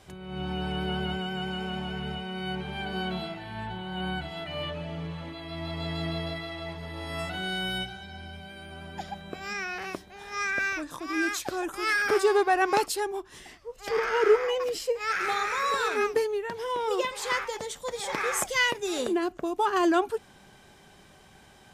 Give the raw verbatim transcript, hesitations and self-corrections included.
خدایا چیکار کنم؟ کجا ببرم بچه‌مو؟ چرا آروم نمیشه؟ مامان من بمیرم ها. میگم شاید داداش خودشو قیس کرده. نه بابا الان پو...